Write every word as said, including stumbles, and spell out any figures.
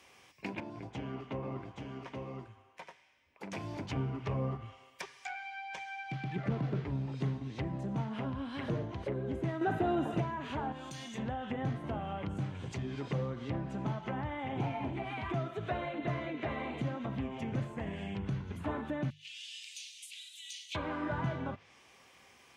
Jitterbug, jitterbug, jitterbug. You put the boom boom into my heart. You send my soul sky high when your loving starts. Jitterbug into my brain. It goes to bang, bang, bang till my feet do the same. But something right my